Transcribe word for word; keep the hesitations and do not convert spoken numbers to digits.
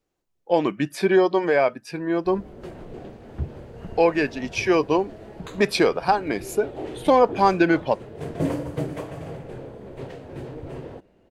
Onu bitiriyordum veya bitirmiyordum. O gece içiyordum. Bitiyordu. Her neyse. Sonra pandemi patladı.